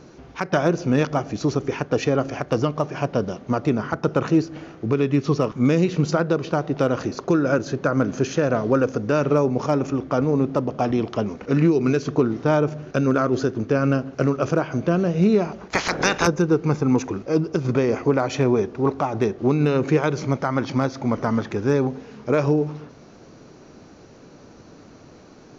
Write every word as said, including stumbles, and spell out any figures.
حتى عرس ما يقع في سوسة، في حتى شارع، في حتى زنقة، في حتى دار، ما عطينا حتى ترخيص. وبلدية سوسة ما هيش مستعدة باش تعطي تراخيص. كل عرس تعمل في الشارع ولا في الدار راهو مخالف للقانون ويطبق عليه القانون. اليوم الناس الكل تعرف انه العروسات نتاعنا، انه الافراح نتاعنا هي في حد ذاتها زادت تمثل مشكل. الذبايح والعشاوات والقعدات، وان في عرس ما تعملش ماسك وما تعملش كذا، راهو